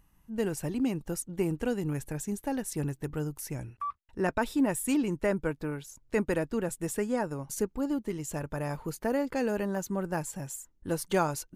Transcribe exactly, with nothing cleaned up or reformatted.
de los alimentos dentro de nuestras instalaciones de producción. La página Sealing Temperatures, temperaturas de sellado, se puede utilizar para ajustar el calor en las mordazas. Los jaws